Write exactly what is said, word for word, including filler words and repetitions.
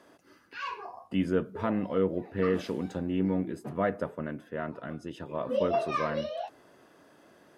Diese paneuropäische Unternehmung ist weit davon entfernt, ein sicherer Erfolg zu sein.